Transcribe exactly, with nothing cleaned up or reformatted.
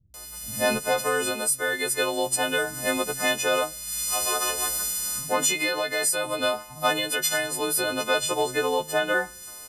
And the peppers and asparagus get a little tender, and with the pancetta, once you get, like I said, when the onions are translucent and the vegetables get a little tender,